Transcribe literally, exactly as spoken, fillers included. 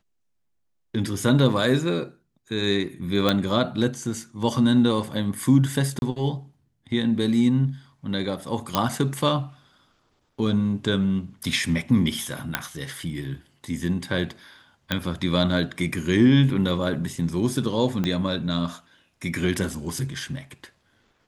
Interessanterweise, äh, wir waren gerade letztes Wochenende auf einem Food Festival hier in Berlin und da gab es auch Grashüpfer und ähm, die schmecken nicht sa- nach sehr viel. Die sind halt einfach, die waren halt gegrillt und da war halt ein bisschen Soße drauf und die haben halt nach gegrillter Soße geschmeckt.